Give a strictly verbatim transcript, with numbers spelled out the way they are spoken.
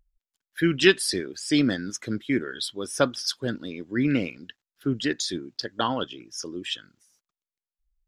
Fujitsu Siemens Computers was subsequently renamed Fujitsu Technology Solutions.